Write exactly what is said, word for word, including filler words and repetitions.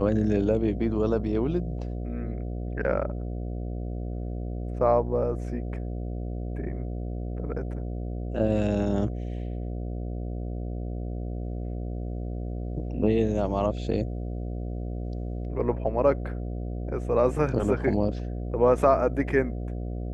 وين اللي لا بيبيض ولا بيولد؟ مم. يا صعبة سيك. اتنين تلاتة. آه... ايه، لا معرفش ايه. غلب حمارك. اسأل عسل غلب سخي. حمار. طب هساعد اديك انت